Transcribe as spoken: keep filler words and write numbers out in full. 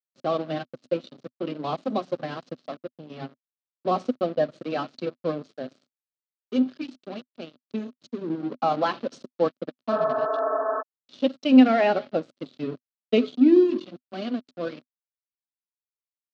skeletal manifestations, including loss of muscle mass or sarcopenia, loss of bone density, osteoporosis, increased joint pain due to uh, lack of support for the cartilage, shifting in our adipose tissue, the huge inflammatory